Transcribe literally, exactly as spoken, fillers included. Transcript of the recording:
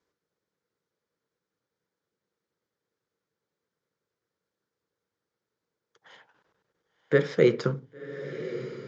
Perfeito.